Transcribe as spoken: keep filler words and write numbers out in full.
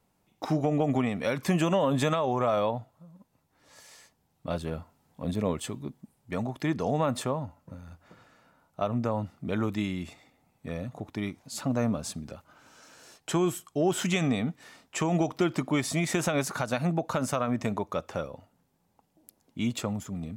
구공공구 님, 엘튼 존은 언제나 오라요. 맞아요. 언제나 옳죠. 그 명곡들이 너무 많죠. 네. 아름다운 멜로디의 곡들이 상당히 많습니다. 조, 오수진님, 좋은 곡들 듣고 있으니 세상에서 가장 행복한 사람이 된 것 같아요. 이정숙님,